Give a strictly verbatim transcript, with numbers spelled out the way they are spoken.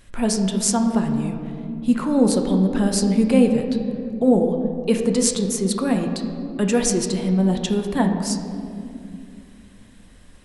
present of some value, he calls upon the person who gave it, or, if the distance is great, addresses to him a letter of thanks.